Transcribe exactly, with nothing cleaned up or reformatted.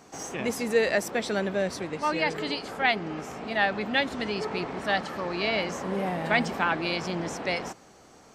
Yes. This is a, a special anniversary this well, year. Well, yes, because it's friends. You know, we've known some of these people thirty-four years, yeah. twenty-five years in the Spitz.